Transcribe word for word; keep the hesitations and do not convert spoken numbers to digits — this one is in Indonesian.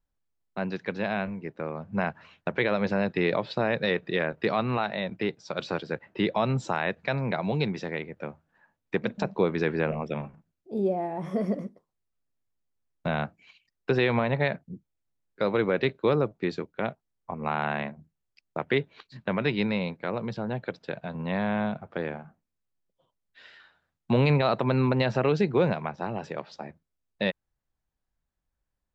lanjut kerjaan gitu. Nah, tapi kalau misalnya di offsite, eh ya di online, di sorry sorry, sorry di onsite kan nggak mungkin bisa kayak gitu. Dipecat gue bisa-bisa langsung. Iya. Nah, terus ya makanya kayak kalau pribadi gue lebih suka online. Tapi namanya gini, kalau misalnya kerjaannya apa ya? Mungkin kalau temen-temennya seru sih gue nggak masalah sih offsite.